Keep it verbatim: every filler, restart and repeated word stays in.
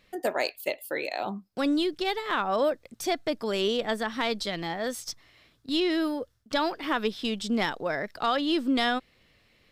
the right fit for you. When you get out, typically as a hygienist, you don't have a huge network. All you've known